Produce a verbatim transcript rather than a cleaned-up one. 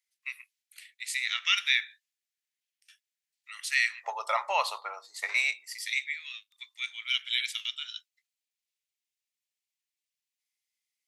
Y sí, aparte, no sé, es un poco tramposo, pero si seguís, si seguís vivo, después podés volver a pelear esa batalla.